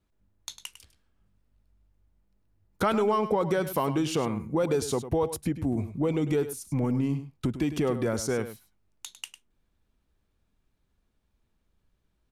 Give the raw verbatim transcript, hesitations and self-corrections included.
Kano Nwankwo get foundation where they support people wey no get money to take care of themselves.